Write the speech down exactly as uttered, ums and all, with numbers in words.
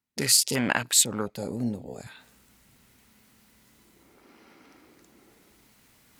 Das dem absoluter Unruhe.